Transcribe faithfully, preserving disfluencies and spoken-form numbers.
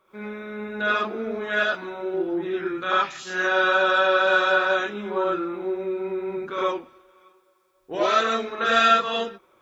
إنه يأمر بالفحشاء والمنكر ولولا فضل